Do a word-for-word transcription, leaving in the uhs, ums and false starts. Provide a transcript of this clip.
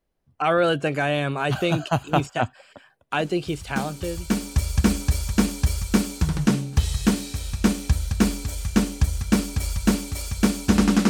I really think I am. I think he's ta- I think he's talented.